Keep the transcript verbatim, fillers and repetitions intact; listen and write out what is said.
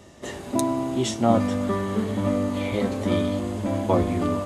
is not healthy for you.